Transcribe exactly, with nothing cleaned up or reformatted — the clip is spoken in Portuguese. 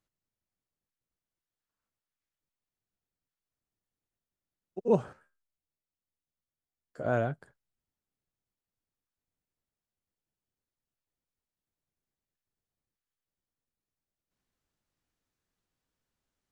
Pô, caraca.